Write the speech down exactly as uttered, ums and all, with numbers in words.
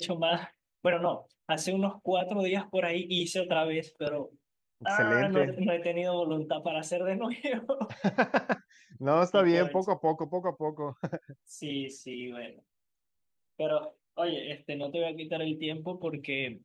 hecho más. Bueno, no, hace unos cuatro días por ahí hice otra vez, pero ah, no, Excelente. no he tenido voluntad para hacer de nuevo. No, está Y bien, pues, poco a poco, poco a poco. sí, sí, bueno. Pero, oye, este, no te voy a quitar el tiempo porque